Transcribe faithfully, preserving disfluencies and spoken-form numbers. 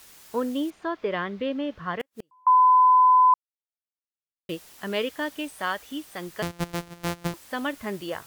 उन्नीस सौ तिरानवे में भारत ने अमेरिका के साथ ही संकल्प समर्थन दिया।